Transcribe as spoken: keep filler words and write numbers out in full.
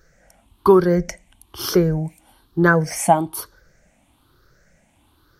Gwryd, lliw, nawddsant.